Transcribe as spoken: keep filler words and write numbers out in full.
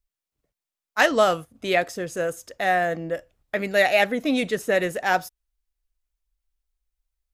I love The Exorcist, and I mean, like, everything you just said is abs